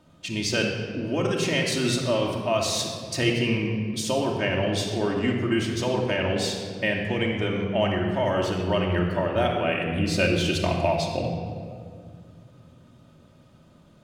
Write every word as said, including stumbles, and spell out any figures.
And he said, what are the chances of us taking solar panels, or you producing solar panels and putting them on your cars and running your car that way? And he said, it's just not possible.